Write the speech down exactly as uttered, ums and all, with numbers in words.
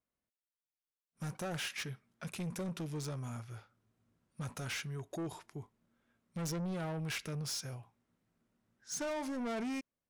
Mataste a quem tanto vos amava. Mataste meu corpo, mas a minha alma está no céu. Salve Maria!